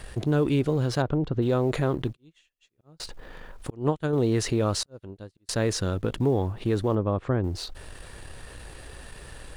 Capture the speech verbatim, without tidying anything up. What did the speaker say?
"And no evil has happened to the young Count de Guiche?" she asked. "For not only is he our servant, as you say, sir, but more, he is one of our friends."